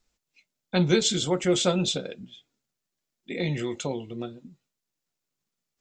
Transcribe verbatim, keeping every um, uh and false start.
"And this is what your son said," the angel told the man.